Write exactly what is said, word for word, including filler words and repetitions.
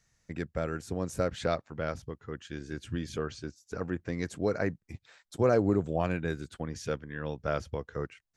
and get better. It's a one-stop shop for basketball coaches. It's resources. It's everything. It's what I, it's what I would have wanted as a twenty-seven year old basketball coach.